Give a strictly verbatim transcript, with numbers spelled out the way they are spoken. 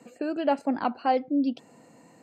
Vögel davon abhalten, die